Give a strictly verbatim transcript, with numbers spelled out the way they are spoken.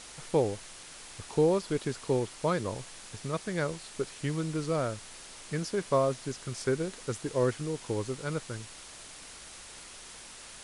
four. The cause which is called final is nothing else but human desire, insofar as it is considered as the original cause of anything.